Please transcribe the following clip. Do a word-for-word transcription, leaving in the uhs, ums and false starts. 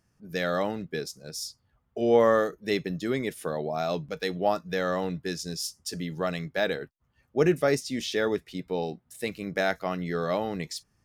their own business, or they've been doing it for a while, but they want their own business to be running better. What advice do you share with people thinking back on your own experience